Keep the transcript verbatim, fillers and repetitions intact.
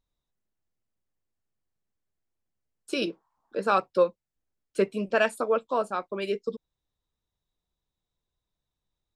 Sì, esatto. Se ti interessa qualcosa, come hai detto tu